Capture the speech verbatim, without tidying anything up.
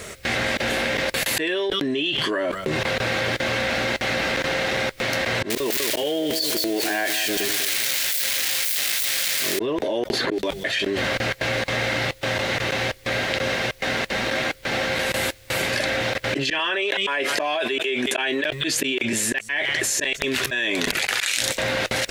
Phil Negro. A little old school action. A little old school action. Johnny, I thought the I noticed the exact same thing.